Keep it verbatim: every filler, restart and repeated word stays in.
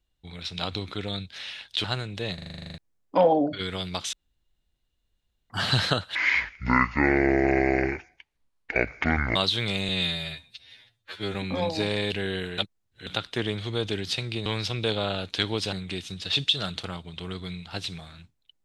그래서 나도 그런 좀 하는데 어, 그런 막 내가 나쁜 와중에 그런 어, 문제를 딱들인 후배들을 챙기는 좋은 선배가 되고자 하는 게 진짜 쉽진 않더라고, 노력은 하지만.